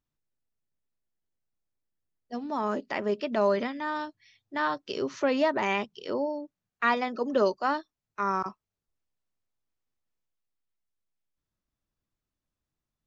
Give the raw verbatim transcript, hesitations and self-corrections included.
Đúng rồi, tại vì cái đồi đó nó nó kiểu free á bà, kiểu ai lên cũng được á. Ờ,